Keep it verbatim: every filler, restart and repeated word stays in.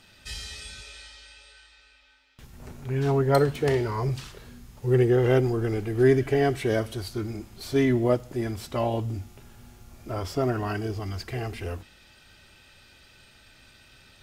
Now we got our chain on. We're going to go ahead and we're going to degree the camshaft just to see what the installed uh, center line is on this camshaft.